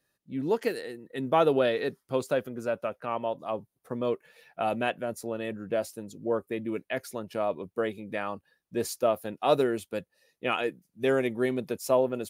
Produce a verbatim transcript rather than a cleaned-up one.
you look at and, and by the way, at post dash gazette dot com, I'll, I'll promote uh, Matt Vensel and Andrew Destin's work. They do an excellent job of breaking down this stuff and others, but you know, I, they're in agreement that Sullivan is